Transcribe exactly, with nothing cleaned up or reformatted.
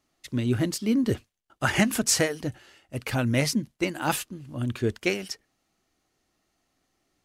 med Johannes Linde. Og han fortalte, at Carl Madsen den aften, hvor han kørte galt,